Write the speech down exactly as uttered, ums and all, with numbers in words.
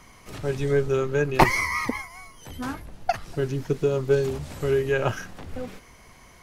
Where'd you move the venue? Huh? Where'd you put the venue? Where'd it go? Nope.